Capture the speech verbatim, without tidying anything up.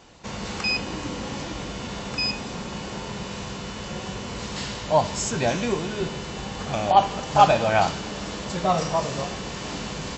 哦，四点六，呃，八八百多是吧？最大的是八百多。